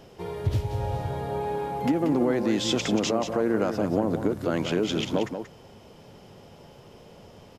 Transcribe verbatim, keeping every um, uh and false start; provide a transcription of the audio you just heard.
Given the way the system was operated, I think one of the good things is, is most